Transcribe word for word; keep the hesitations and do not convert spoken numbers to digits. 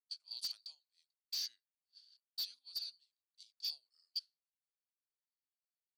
然后传到美国去。结果在美国一炮而红。